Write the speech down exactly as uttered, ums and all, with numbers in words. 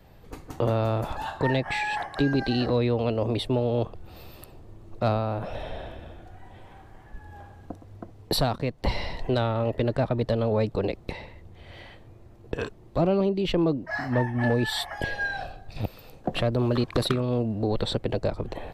uh, connectivity o yung ano mismong uh, socket ng pinagkakabitan ng Y-Connect para lang hindi siya mag, mag moist. Masyadong maliit kasi yung butas sa pinagkakabitan.